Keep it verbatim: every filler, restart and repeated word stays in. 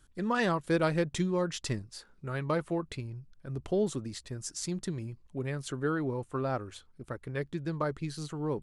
In my outfit I had two large tents, nine by fourteen, and the poles of these tents, it seemed to me, would answer very well for ladders if I connected them by pieces of rope.